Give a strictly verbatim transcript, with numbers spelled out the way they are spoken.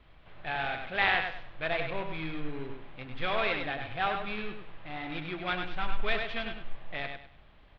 uh, class, but I hope you enjoy and that help you. And if you want some question, uh,